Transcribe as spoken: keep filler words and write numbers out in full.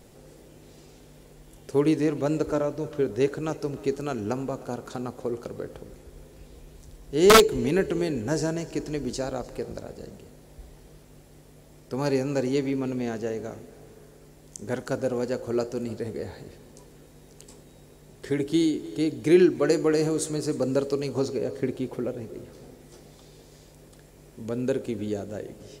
थोड़ी देर बंद करा दूं, फिर देखना तुम कितना लंबा कारखाना खोल कर बैठोगे। एक मिनट में न जाने कितने विचार आपके अंदर आ जाएंगे। तुम्हारे अंदर ये भी मन में आ जाएगा, घर का दरवाजा खुला तो नहीं रह गया है, खिड़की के ग्रिल बड़े बड़े हैं, उसमें से बंदर तो नहीं घुस गया, खिड़की खुला रह गई। बंदर की भी याद आएगी।